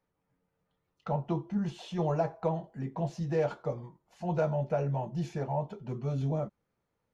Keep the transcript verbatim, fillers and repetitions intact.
Quant aux pulsions, Lacan les considère comme fondamentalement différentes de besoins.